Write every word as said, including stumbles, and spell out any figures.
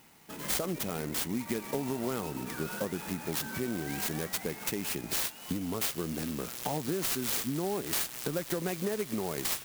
Sometimes we get overwhelmed with other people's opinions and expectations. You must remember, all this is noise, electromagnetic noise.